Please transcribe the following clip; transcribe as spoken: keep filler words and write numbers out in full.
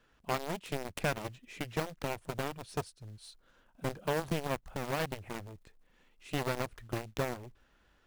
On reaching the carriage, she jumped off without assistance, and holding up her riding habit, she ran up to greet Dolly.